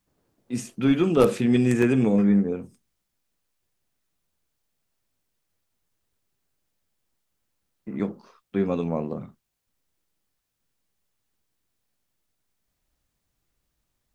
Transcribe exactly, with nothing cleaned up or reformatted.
İs- Duydum da filmini izledim mi onu bilmiyorum. Yok, duymadım vallahi.